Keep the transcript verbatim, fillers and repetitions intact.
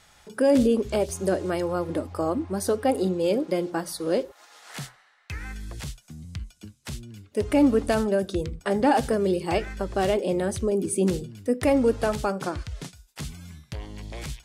Buka link apps dot my wow dot com, masukkan email dan password. Tekan butang login. Anda akan melihat paparan announcement di sini. Tekan butang pangkah.